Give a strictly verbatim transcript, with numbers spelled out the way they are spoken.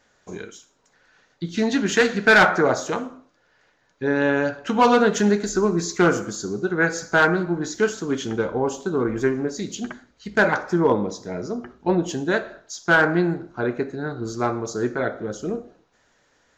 alıyoruz. İkinci bir şey hiperaktivasyon. E, tubaların içindeki sıvı visköz bir sıvıdır ve spermin bu visköz sıvı içinde oosite doğru yüzebilmesi için hiperaktive olması lazım. Onun için de spermin hareketinin hızlanması, hiperaktivasyonu